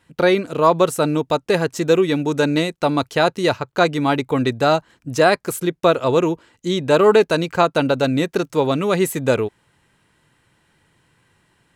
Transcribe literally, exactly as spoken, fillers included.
Train robbers ಅನ್ನು ಪತ್ತೆಹಚ್ಚಿದರು ಎಂಬುದನ್ನೇ ತಮ್ಮ ಖ್ಯಾತಿಯ ಹಕ್ಕಾಗಿ ಮಾಡಿಕೊಂಡಿದ್ದ ಜ್ಯಾಕ್ ಸ್ಲಿಪ್ಪರ್ ಅವರು ಈ ದರೋಡೆ ತನಿಖಾ ತಂಡದ ನೇತೃತ್ವವನ್ನು ವಹಿಸಿದ್ದರು.